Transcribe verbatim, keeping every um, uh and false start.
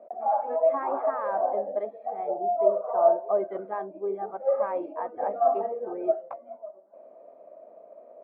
Tai haf yn Brychen i Saeson oedd yn rhan fwyaf o'r tai a datguddiwyd.